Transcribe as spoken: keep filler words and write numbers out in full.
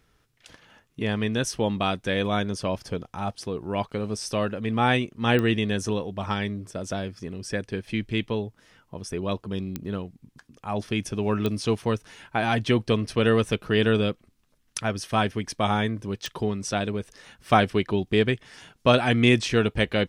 Yeah, I mean, this One Bad Day line is off to an absolute rocket of a start. I mean, my, my reading is a little behind, as I've, you know, said to a few people, obviously welcoming, you know, Alfie to the world and so forth. I, I joked on Twitter with the creator that I was five weeks behind, which coincided with five-week-old baby. But I made sure to pick out